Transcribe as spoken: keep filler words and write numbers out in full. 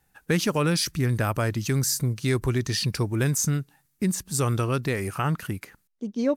Welche Rolle spielen dabei die jüngsten geopolitischen Turbulenzen, insbesondere der Iran-Krieg? Die